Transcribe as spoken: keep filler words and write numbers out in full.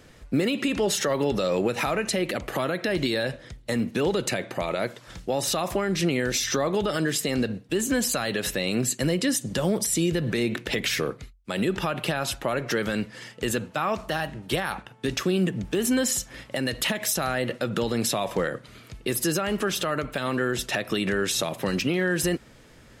Many people struggle, though, with how to take a product idea and build a tech product, while software engineers struggle to understand the business side of things and they just don't see the big picture. My new podcast, Product Driven, is about that gap between business and the tech side of building software. It's designed for startup founders, tech leaders, software engineers, and